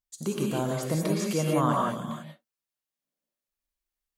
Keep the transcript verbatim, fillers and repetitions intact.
Digitaalisten riskien maailmaan.